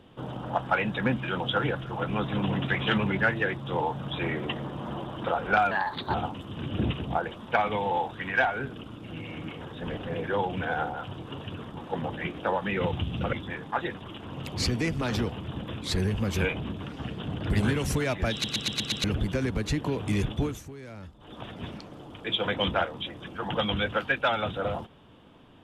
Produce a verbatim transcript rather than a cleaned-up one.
Aparentemente, yo no sabía, pero cuando uno tiene una infección urinaria, esto se traslada a, al estado general y se me generó una... como que estaba medio... para que se desmayó. Se desmayó, se desmayó. Sí. Primero fue a Pacheco, al hospital de Pacheco, y después fue a... Eso me contaron, sí. Yo cuando me desperté estaba en la Sagrada.